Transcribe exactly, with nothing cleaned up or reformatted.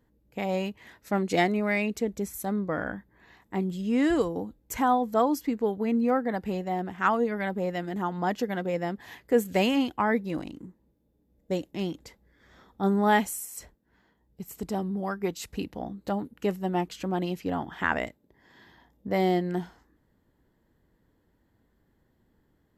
okay, from January to December. And you tell those people when you're going to pay them, how you're going to pay them, and how much you're going to pay them, because they ain't arguing. They ain't. Unless it's the dumb mortgage people. Don't give them extra money if you don't have it. Then